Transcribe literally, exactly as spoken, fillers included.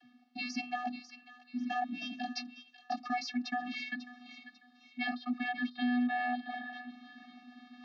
using that, that event of Christ's return. Yeah, so we understand that.